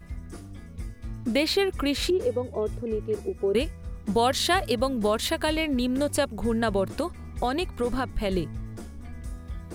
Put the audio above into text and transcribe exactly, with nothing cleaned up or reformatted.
দেশের কৃষি এবং অর্থনীতির উপরে বর্ষা এবং বর্ষাকালের নিম্নচাপ ঘূর্ণাবর্ত অনেক প্রভাব ফেলে।